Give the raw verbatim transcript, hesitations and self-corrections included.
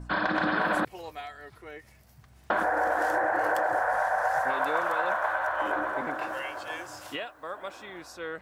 Let's pull them out real quick. How you doing, brother? Branches. Yep, burnt my shoes, sir.